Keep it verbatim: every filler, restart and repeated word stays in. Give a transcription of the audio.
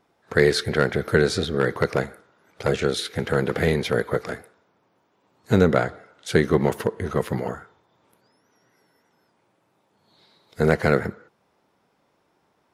Praise can turn to criticism very quickly. Pleasures can turn to pains very quickly. And then back. So you go more for, you go for more. And that kind of